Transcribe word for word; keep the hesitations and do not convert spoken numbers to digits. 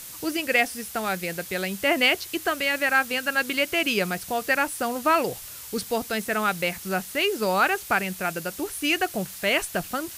Os ingressos estão à venda pela internet e também haverá venda na bilheteria, mas com alteração no valor. Os portões serão abertos às seis horas para a entrada da torcida, com festa, fanfare